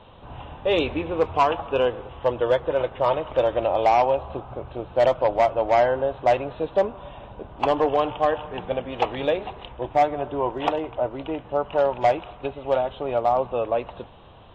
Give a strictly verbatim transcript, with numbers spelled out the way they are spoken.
Hey, these are the parts that are from Directed Electronics that are going to allow us to to set up a the wireless lighting system. Number one part is going to be the relays. We're probably going to do a relay, a relay per pair of lights. This is what actually allows the lights to